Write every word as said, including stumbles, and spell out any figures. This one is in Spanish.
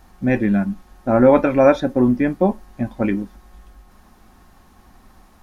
Maryland, para luego trasladarse por un tiempo en Hollywood.